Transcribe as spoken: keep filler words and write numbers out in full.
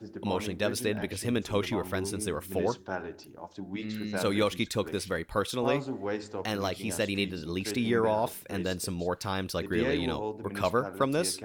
emotionally devastated because him and Toshi were friends since they were four. Mm. So Yoshiki took this very personally, and like he said he needed at least a year off and then some more time to like really, you know, recover from this.